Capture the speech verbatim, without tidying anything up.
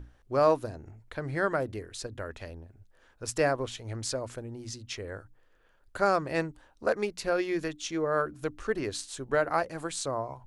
"Well, then, come here, my dear," said D'Artagnan, establishing himself in an easy chair. "Come, and let me tell you that you are the prettiest soubrette I ever saw."